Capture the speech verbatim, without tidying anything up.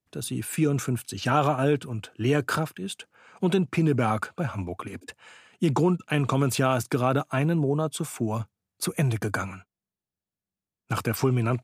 dass sie vierundfünfzig Jahre alt und Lehrkraft ist und in Pinneberg bei Hamburg lebt. Ihr Grundeinkommensjahr ist gerade einen Monat zuvor zu Ende gegangen. Nach der fulminanten